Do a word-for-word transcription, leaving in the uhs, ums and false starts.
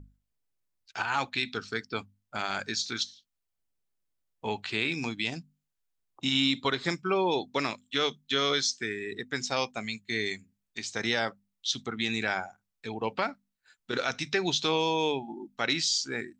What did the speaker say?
Ah, ok, perfecto. Ah, esto es, ok, muy bien. Y por ejemplo, bueno, yo, yo este, he pensado también que estaría súper bien ir a Europa, pero ¿a ti te gustó París? Eh,